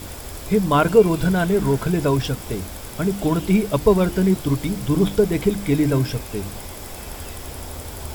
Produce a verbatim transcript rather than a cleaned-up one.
हे मार्गरोधनाने रोखले जाऊ शकते आणि कोणतीही अपवर्तनी त्रुटी दुरुस्त देखील केली जाऊ शकते.